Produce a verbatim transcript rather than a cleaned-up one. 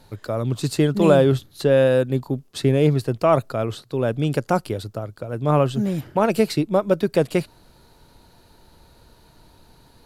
Mutta sitten siinä tulee niin. just se, niinku, siinä ihmisten tarkkailussa tulee, että minkä takia sä tarkkailet. Mä haluaisin, niin. mä aina keksin, mä, mä tykkään, että keksin